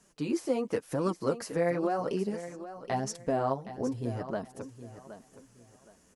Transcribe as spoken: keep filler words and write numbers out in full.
Do you think that Philip looks very well, Edith? Asked Belle when he had left them.